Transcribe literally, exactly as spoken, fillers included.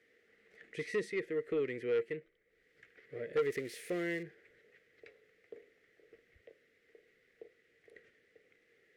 Just to see if the recording's working. Right, everything's fine.